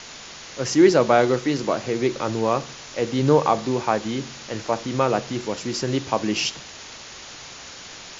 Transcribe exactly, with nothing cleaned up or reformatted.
A series of biographies about Hedwig Anuar, Eddino Abdul Hadi, and Fatimah Lateef was recently published.